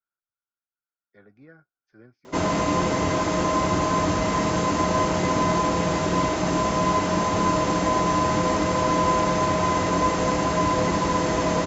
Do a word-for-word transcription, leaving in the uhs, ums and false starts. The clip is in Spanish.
El guía silenció.